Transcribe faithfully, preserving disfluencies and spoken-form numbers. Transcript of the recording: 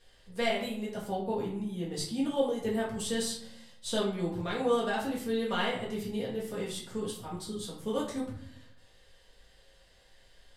Hvad er det egentlig, der foregår inde i maskinrummet i den her proces, som jo på mange måder, i hvert fald ifølge mig, er definerende for F C K's fremtid som fodboldklub.